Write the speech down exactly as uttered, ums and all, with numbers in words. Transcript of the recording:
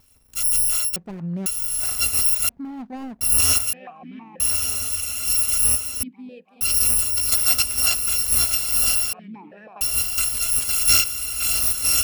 ประจำเนี่ยมากว่าพี่พี่พี่